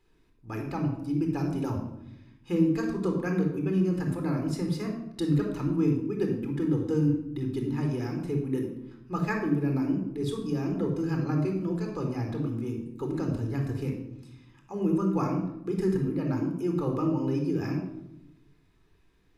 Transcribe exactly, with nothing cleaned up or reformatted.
bảy trăm chín mươi tám tỷ đồng. Hiện các thủ tục đang được Ủy ban nhân dân thành phố Đà Nẵng xem xét trình cấp thẩm quyền quyết định chủ trương đầu tư điều chỉnh hai dự án theo quy định. Mặt khác, Bệnh viện Đà Nẵng đề xuất dự án đầu tư hành lang kết nối các tòa nhà trong bệnh viện cũng cần thời gian thực hiện. Ông Nguyễn Văn Quảng, Bí thư Thành ủy Đà Nẵng yêu cầu ban quản lý dự án